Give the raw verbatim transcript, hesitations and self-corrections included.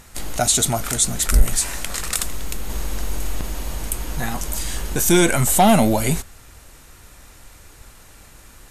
That's just my personal experience. Now, the third and final way